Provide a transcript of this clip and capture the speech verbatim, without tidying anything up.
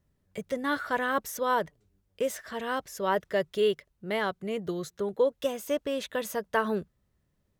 इतना खराब स्वाद! इस खराब स्वाद का केक मैं अपने दोस्तों को कैसे पेश कर सकता हूँ?